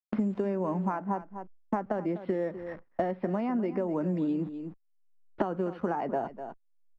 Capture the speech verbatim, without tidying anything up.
新思维文化它它它到底是呃什么样的一个文明造就出来的？